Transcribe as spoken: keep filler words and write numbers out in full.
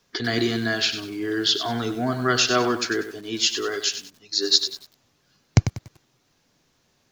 Canadian national years, only one rush-hour trip in each direction existed.